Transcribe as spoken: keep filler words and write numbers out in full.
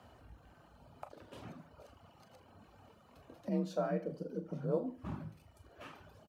Inside of the upper hull.